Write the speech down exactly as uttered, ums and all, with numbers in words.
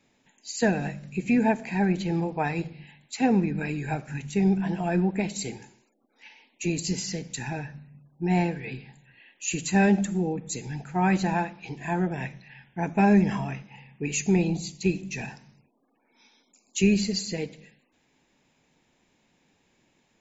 Sir, if you have carried him away, tell me where you have put him, and I will get him. Jesus said to her, Mary. She turned towards him and cried out in Aramaic, Rabboni, which means teacher. Jesus said,